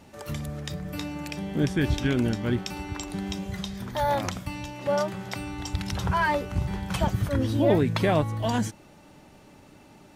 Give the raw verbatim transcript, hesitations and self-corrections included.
What is it you're doing there, buddy? Um, well, I cut from here. Holy cow, it's awesome.